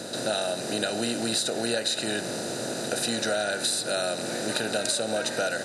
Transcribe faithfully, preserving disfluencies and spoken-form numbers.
Um, you know, we we st- we executed a few drives. Um, we could have done so much better.